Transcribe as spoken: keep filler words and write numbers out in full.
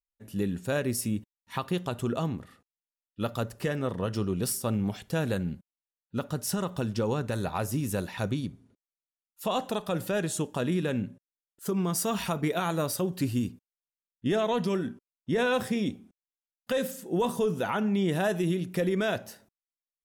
للفارس حقيقة الأمر. لقد كان الرجل لصا محتالا، لقد سرق الجواد العزيز الحبيب. فأطرق الفارس قليلا ثم صاح بأعلى صوته: يا رجل، يا أخي، قف وخذ عني هذه الكلمات.